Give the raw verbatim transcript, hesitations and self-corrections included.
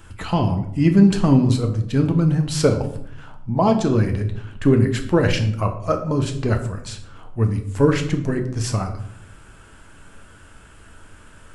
calm, even tones of the gentleman himself, modulated to an expression of utmost deference, were the first to break the silence.